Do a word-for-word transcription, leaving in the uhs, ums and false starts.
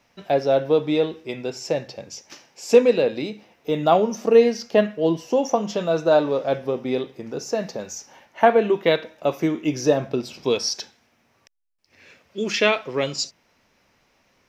as adverbial in the sentence. Similarly, a noun phrase can also function as the adverbial in the sentence. Have a look at a few examples first. Usha runs.